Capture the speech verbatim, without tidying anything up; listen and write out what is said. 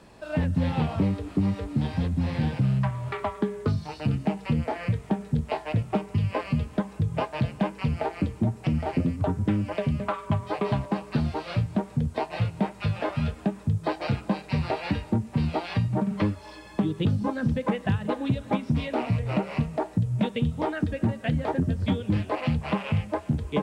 Eu tenho na secretária muy eficiente, eu tenho na secretária sensacional, que